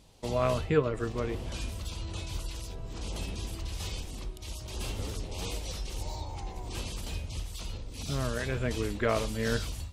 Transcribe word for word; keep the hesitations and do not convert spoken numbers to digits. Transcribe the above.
A while, heal everybody. Alright, I think we've got him here.